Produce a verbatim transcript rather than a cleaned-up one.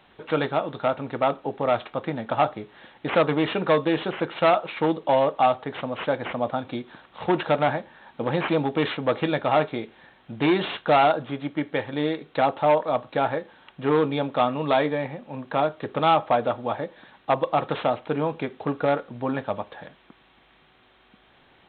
चलेगा। उद्घाटन के बाद उपराष्ट्रपति ने कहा कि इस अधिवेशन का उद्देश्य शिक्षा, शोध और आर्थिक समस्या के समाधान की खोज करना है। वहीं सीएम भूपेश बघेल ने कहा कि देश का जीडीपी पहले क्या था और अब क्या है, जो नियम कानून लाए गए हैं उनका कितना फायदा हुआ है। अब अर्थशास्त्रियों के खुलकर बोलने का वक्त है।